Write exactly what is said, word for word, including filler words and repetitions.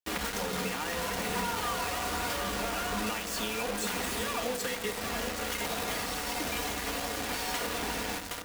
Nice yield. I'll take it.